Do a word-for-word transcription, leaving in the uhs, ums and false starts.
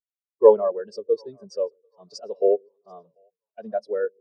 grow in our awareness of those things. And so um, just as a whole, um, I think that's where